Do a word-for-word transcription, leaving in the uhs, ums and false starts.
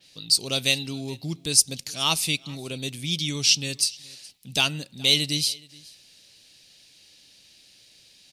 Oder wenn du gut bist mit Grafiken oder mit Videoschnitt, dann melde dich.